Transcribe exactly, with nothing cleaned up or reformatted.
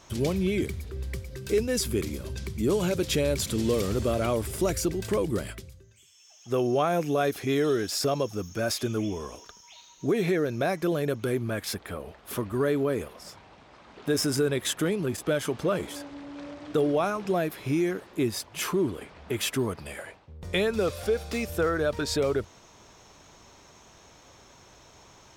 One year. In this video, you'll have a chance to learn about our flexible program. The wildlife here is some of the best in the world. We're here in Magdalena Bay, Mexico, for gray whales. This is an extremely special place. The wildlife here is truly extraordinary. In the fifty-third episode of